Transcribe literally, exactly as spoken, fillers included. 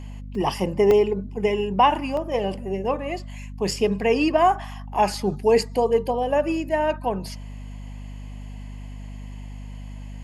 la gente del, del barrio, de alrededores, pues siempre iba a su puesto de toda la vida con